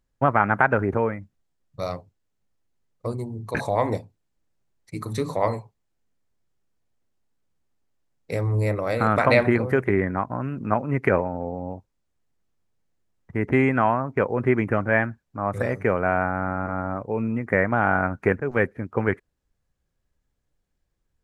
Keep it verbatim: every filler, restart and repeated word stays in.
mà vào năm bắt được thì thôi. Vâng. Ơ nhưng có khó không nhỉ? Thi công chức khó không? Em nghe nói À, bạn không, em thi công có. chức thì nó nó cũng như kiểu, thì thi nó kiểu ôn thi bình thường thôi em, nó sẽ Vâng. kiểu là ôn những cái mà kiến thức về công việc